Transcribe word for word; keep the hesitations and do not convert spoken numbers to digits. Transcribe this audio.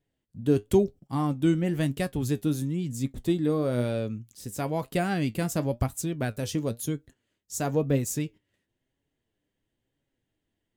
de taux en deux mille vingt-quatre aux États-Unis. Il dit, écoutez, là, euh, c'est de savoir quand et quand ça va partir, ben, attachez votre sucre, ça va baisser.